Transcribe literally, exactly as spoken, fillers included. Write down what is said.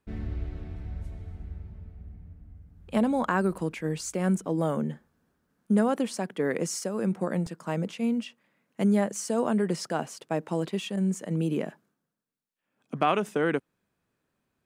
Animal agriculture stands alone. No other sector is so important to climate change, and yet so under-discussed by politicians and media. About a third of